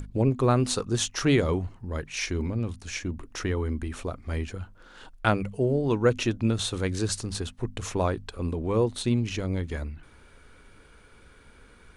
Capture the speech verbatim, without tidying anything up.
One glance at this trio, writes Schumann of the Schubert Trio in B-flat major, and all the wretchedness of existence is put to flight, and the world seems young again.